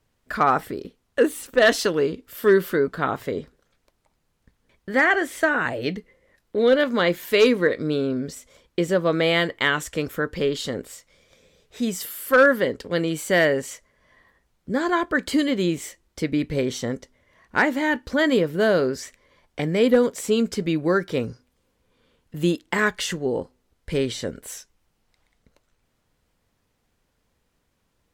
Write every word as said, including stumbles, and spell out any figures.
coffee, especially frou-frou coffee. That aside, one of my favorite memes is of a man asking for patience. He's fervent when he says, "Not opportunities to be patient. I've had plenty of those, and they don't seem to be working." The actual patience.